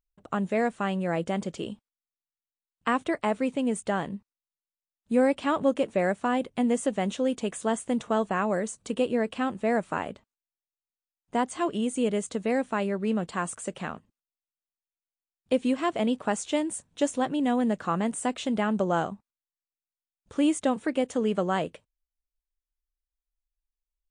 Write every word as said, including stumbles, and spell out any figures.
on verifying your identity. After everything is done, your account will get verified, and this eventually takes less than twelve hours to get your account verified. That's how easy it is to verify your Remotasks account. If you have any questions, just let me know in the comments section down below. Please don't forget to leave a like.